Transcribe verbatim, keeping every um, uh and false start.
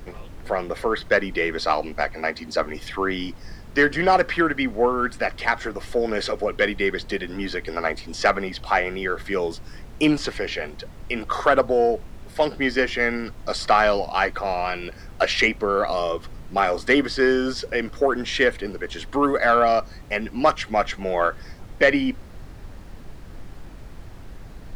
from the first Betty Davis album back in nineteen seventy-three. There do not appear to be words that capture the fullness of what Betty Davis did in music in the nineteen seventies. Pioneer feels insufficient. Incredible funk musician, a style icon, a shaper of Miles Davis's important shift in the Bitches Brew era, and much, much more. Betty